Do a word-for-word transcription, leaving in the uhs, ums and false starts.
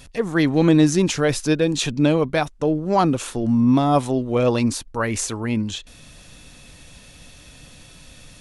Every woman is interested and should know about the wonderful Marvel Whirling Spray Syringe.